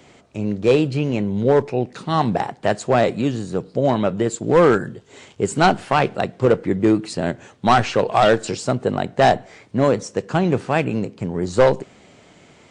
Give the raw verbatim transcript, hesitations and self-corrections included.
engaging in mortal combat. That's why it uses the form of this word. It's not fight like put up your dukes or martial arts or something like that. No, it's the kind of fighting that can result